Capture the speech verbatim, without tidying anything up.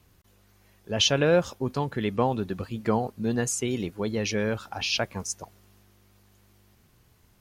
La chaleur autant que les bandes de brigands menaçaient les voyageurs à chaque instant.